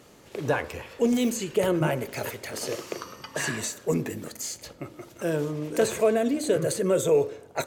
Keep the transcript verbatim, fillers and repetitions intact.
Danke. Und nehmen Sie gern meine Kaffeetasse. Sie ist unbenutzt. Ähm, das Fräulein Lisa, das immer so